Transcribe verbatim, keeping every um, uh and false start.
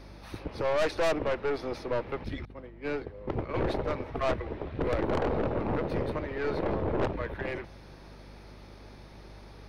So I started my business about fifteen, twenty years ago. I always done privately, but fifteen, twenty years ago, my creative